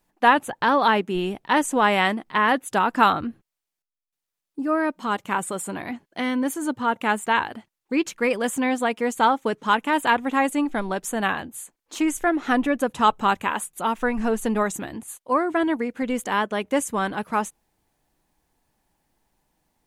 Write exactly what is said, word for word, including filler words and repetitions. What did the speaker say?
That's L I B S Y N ads dot com. You're a podcast listener, and this is a podcast ad. Reach great listeners like yourself with podcast advertising from Libsyn Ads. Choose from hundreds of top podcasts offering host endorsements, or run a reproduced ad like this one across